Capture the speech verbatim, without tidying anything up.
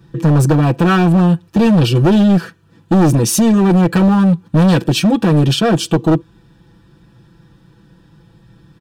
мозговая травма, три ножевых и изнасилование, камон. Но нет, почему-то они решают, что крут...